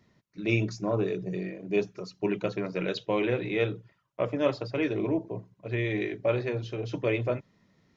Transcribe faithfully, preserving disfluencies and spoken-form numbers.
links, ¿no? de, de, de estas publicaciones del spoiler y él al final se ha salido del grupo. Así parece su- súper infantil.